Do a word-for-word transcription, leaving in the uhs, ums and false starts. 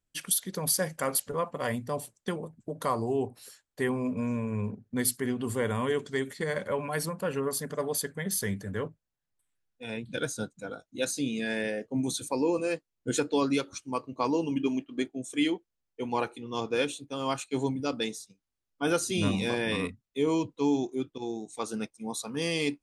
que estão cercados pela praia. Então, ter o, o calor, ter um, um- nesse período do verão, eu creio que é, é o mais vantajoso assim para você conhecer, entendeu? É interessante, cara. E assim, é, como você falou, né? Eu já estou ali acostumado com calor, não me dou muito bem com frio. Eu moro aqui no Nordeste, então eu acho que eu vou me dar bem, sim. Mas assim, Não, é, bacana. eu tô, eu tô fazendo aqui um orçamento,